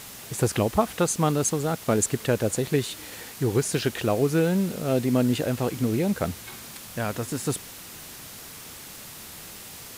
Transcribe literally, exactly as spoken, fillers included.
Ist das glaubhaft, dass man das so sagt? Weil es gibt ja tatsächlich juristische Klauseln, die man nicht einfach ignorieren kann. Ja, das ist das